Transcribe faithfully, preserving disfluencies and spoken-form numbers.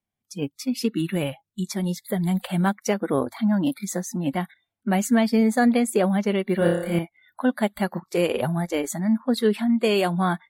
제칠십일 회 이천이십삼 년 개막작으로 상영이 됐었습니다. 말씀하신 선댄스 영화제를 비롯해 콜카타 국제영화제에서는 호주 현대영화